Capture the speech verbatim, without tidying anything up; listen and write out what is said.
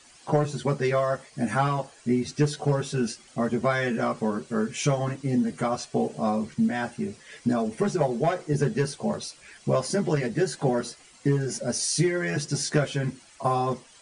courses, what they are, and how these discourses are divided up or, or shown in the Gospel of Matthew. Now, first of all, what is a discourse? Well, simply a discourse is a serious discussion of